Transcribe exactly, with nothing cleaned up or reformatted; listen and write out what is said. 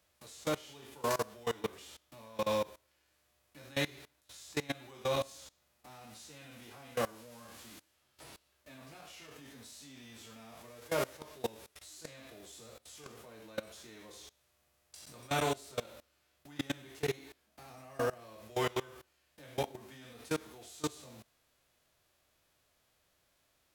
especially for our boilers. Uh, and they stand with us on standing behind our warranty. And I'm not sure if you can see these or not, but I've got a couple of samples that Certified Labs gave us. The metals that we indicate on our uh, boiler and what would be in the typical system